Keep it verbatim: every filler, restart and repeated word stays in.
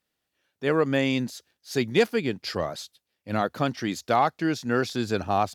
There remains significant trust in our country's doctors, nurses, and hospitals.